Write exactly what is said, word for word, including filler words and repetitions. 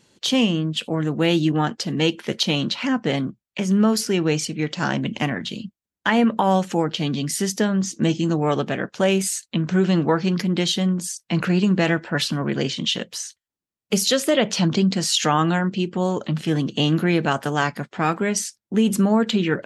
change or the way you want to make the change happen is mostly a waste of your time and energy. I am all for changing systems, making the world a better place, improving working conditions, and creating better personal relationships. It's just that attempting to strong-arm people and feeling angry about the lack of progress leads more to your